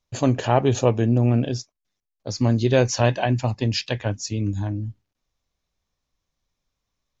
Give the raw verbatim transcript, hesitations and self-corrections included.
von Kabelverbindungen ist, dass man jederzeit einfach den Stecker ziehen kann.